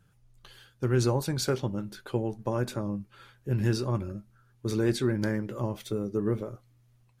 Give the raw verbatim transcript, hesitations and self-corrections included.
The resulting settlement, called Bytown in his honor, was later renamed after the river.